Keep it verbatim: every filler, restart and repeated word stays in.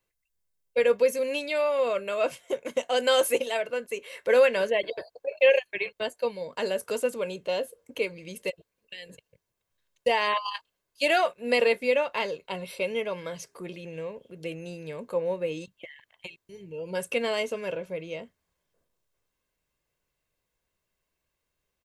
Pero, pues, un niño no va o no, sí, la verdad sí. Pero bueno, o sea, yo me quiero referir más como a las cosas bonitas que viviste en la infancia. O sea, quiero me refiero al al género masculino de niño, cómo veía el mundo, más que nada a eso me refería.